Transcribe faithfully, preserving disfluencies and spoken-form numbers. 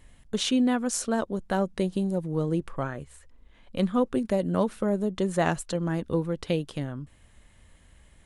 But she never slept without thinking of Willie Price and hoping that no further disaster might overtake him.